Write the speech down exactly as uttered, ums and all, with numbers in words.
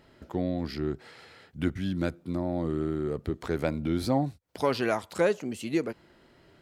Je, depuis maintenant euh, à peu près vingt-deux ans. Proche de la retraite, je me suis dit... Bah...